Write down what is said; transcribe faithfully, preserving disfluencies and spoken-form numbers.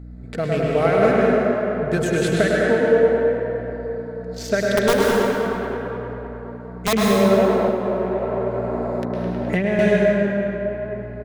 becoming violent, disrespectful, sexual, immoral, and